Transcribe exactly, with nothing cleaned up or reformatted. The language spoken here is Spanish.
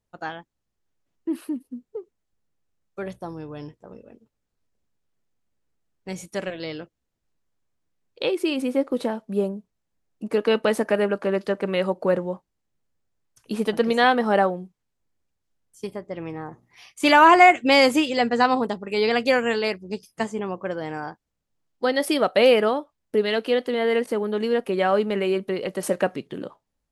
Matar. Pero está muy bueno, está muy bueno. Necesito releerlo. Eh, sí, sí se escucha bien. Y creo que me puede sacar del bloqueo lector que me dejó Cuervo. Y si está Aquí sí. terminada, mejor aún. Sí está terminada. Si la vas a leer, me decís y la empezamos juntas, porque yo la quiero releer, porque es que casi no me acuerdo de nada. Bueno, sí va, pero primero quiero terminar de leer el segundo libro que ya hoy me leí el, pri- el tercer capítulo.